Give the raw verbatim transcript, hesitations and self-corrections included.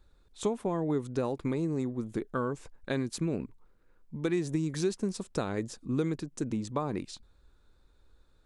So far we've dealt mainly with the Earth and its moon, but is the existence of tides limited to these bodies?